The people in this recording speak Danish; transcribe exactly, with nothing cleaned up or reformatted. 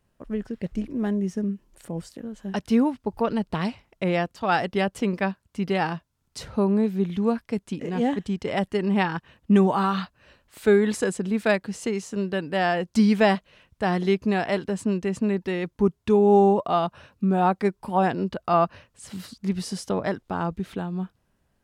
hvilket gardin man ligesom forestiller sig. Og det er jo på grund af dig, at jeg tror, at jeg tænker de der tunge velourgardiner, ja. Fordi det er den her noir-følelse. Altså lige før jeg kunne se sådan den der diva, der er liggende, og alt er sådan, det er sådan et uh, bordeaux og mørkegrønt, og så, lige så står alt bare op i flammer.